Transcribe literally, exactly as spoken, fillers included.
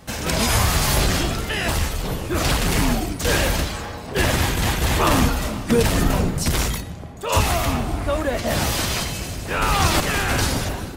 Good night. Go to hell.